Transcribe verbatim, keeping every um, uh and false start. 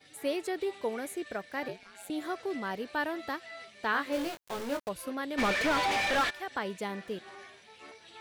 ସେ ଯଦି କୌଣସି ପ୍ରକାରେ ସିଂହକୁ ମାରିପାରନ୍ତା, ତା ହେଲେ ଅନ୍ୟ ପଶୁମାନେ ମଧ୍ୟ ରକ୍ଷା ପାଇଯାଆନ୍ତେ ।